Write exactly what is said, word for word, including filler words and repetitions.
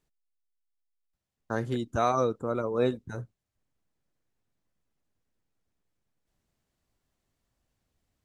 agitado toda la vuelta.